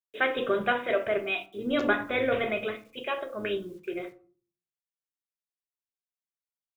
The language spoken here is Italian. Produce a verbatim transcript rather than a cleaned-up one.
Se i fatti contassero per me, il mio battello venne classificato come inutile.